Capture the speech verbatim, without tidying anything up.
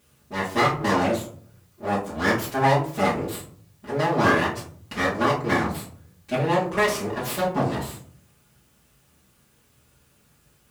The fat noise was matched around feathers, and the wide, cat-like mouth gave an impression of suppleness.